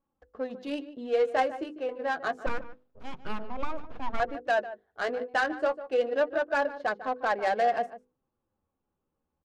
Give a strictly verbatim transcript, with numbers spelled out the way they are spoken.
खंयची ईएसआयसी केंद्रां आसात जी एम्ब्युलन्स सेवा दितात आनी तांचो केंद्र प्रकार शाखा कार्यालय आसा?